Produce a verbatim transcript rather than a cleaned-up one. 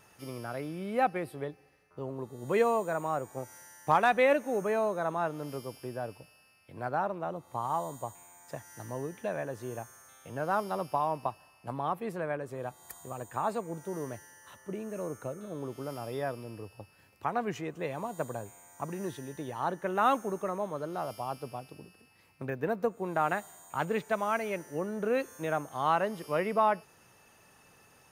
நீங்கள் நிறையா பேசுவேன், அது உங்களுக்கு உபயோகரமாக இருக்கும். பல பேருக்கு உபயோகரமாக இருந்துட்டு இருக்கக்கூடியதாக இருக்கும். என்னதான் இருந்தாலும் பாவம்ப்பா, சே நம்ம வீட்டில் வேலை செய்கிறா, என்னதான் இருந்தாலும் பாவம்ப்பா நம்ம ஆஃபீஸில் வேலை செய்கிறா, இவளை காசை கொடுத்து விடுவோமே அப்படிங்கிற ஒரு கருணை உங்களுக்குள்ளே நிறையா இருந்துட்டு இருக்கும். பண விஷயத்தில் ஏமாற்றப்படாது அப்படின்னு சொல்லிட்டு யாருக்கெல்லாம் கொடுக்கணுமோ முதல்ல அதை பார்த்து பார்த்து கொடுப்பேன். இன்றைய தினத்துக்குண்டான அதிர்ஷ்டமான எண் ஒன்று, நிறம் ஆரஞ்சு. வழிபாட்